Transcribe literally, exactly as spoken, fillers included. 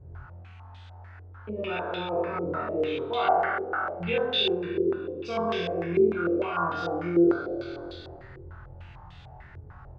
And I know that is required. This is something that we need to find some use of.